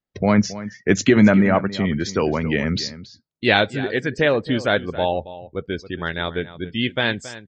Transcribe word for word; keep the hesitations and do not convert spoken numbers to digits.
points, it's giving them the opportunity to still win games. Yeah, it's, yeah, a, it's a tale of two sides of the ball with this team right now. The, the defense